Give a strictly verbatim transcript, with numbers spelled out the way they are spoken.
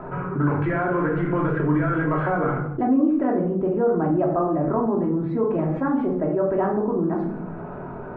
Bloqueado de equipos de seguridad de la embajada. La ministra del Interior, María Paula Romo, denunció que Assange estaría operando con una